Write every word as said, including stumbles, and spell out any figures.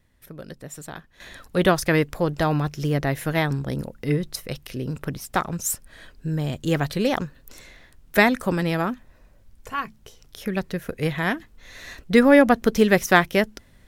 förbundet S S R. Och idag ska vi podda om att leda i förändring och utveckling på distans med Eva Thylén. Välkommen Eva. Tack. Kul att du är här. Du har jobbat på Tillväxtverket